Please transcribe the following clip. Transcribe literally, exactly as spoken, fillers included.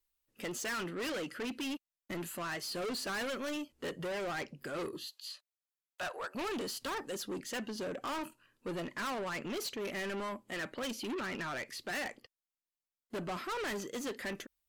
can sound really creepy and fly so silently that they're like ghosts. But we're going to start this week's episode off with an owl-like mystery animal in a place you might not expect. The Bahamas is a country